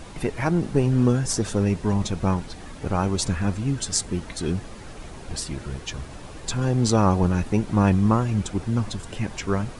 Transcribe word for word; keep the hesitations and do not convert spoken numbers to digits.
If it hadn't been mercifully brought about that I was to have you to speak to, pursued Rachel, times are when I think my mind would not have kept right.